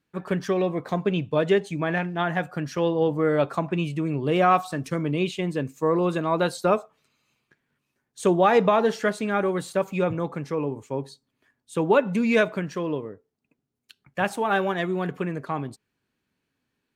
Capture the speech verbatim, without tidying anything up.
have control over company budgets. You might not have control over uh, companies doing layoffs and terminations and furloughs and all that stuff. So why bother stressing out over stuff you have no control over, folks? So what do you have control over? That's what I want everyone to put in the comments.